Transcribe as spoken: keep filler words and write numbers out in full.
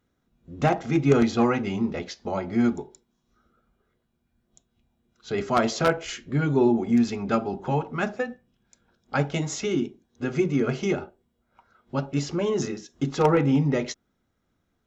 that video is already indexed by Google. So if I search Google using double quote method, I can see the video here. What this means is it's already indexed.